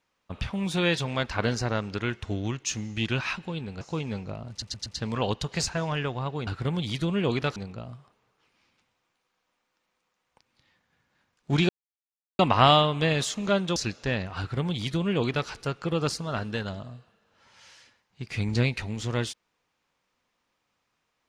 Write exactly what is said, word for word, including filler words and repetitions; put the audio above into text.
평소에 정말 다른 사람들을 도울 준비를 하고 있는가, 하고 있는가, 재물을 어떻게 사용하려고 하고 있는가, 그러면 이 돈을 여기다 있는가? 우리가 마음에 순간적으로 쓸 때, 아, 그러면 이 돈을 여기다 갖다 끌어다 쓰면 안 되나? 이 굉장히 경솔할 수